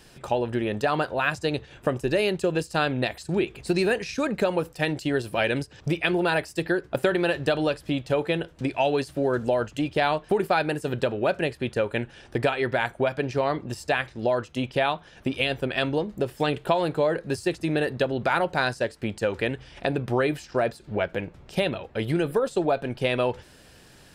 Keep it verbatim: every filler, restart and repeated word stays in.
Call of Duty endowment lasting from today until this time next week. So the event should come with ten tiers of items: the emblematic sticker, a thirty minute double X P token, the always forward large decal, forty-five minutes of a double weapon X P token, the got your back weapon charm, the stacked large decal, the anthem emblem, the flanked calling card, the sixty minute double battle pass X P token, and the Brave Stripes weapon camo, a universal weapon camo